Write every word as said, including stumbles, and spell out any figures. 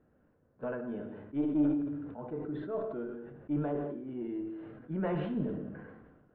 dans l'avenir. Et, et en quelque sorte, ima, et, imagine